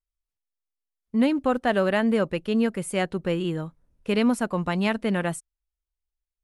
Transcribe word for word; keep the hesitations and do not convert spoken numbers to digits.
No importa lo grande o pequeño que sea tu pedido, queremos acompañarte en oración.